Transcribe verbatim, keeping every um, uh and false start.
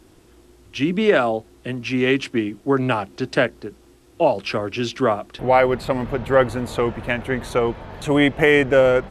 G B L and G H B were not detected. All charges dropped. Why would someone put drugs in soap? You can't drink soap. So we paid the